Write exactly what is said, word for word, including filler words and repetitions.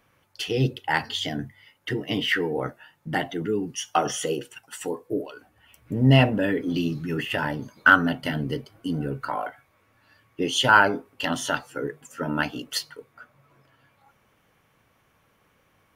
take action to ensure that the routes are safe for all. Never leave your child unattended in your car. Your child can suffer from a heat stroke.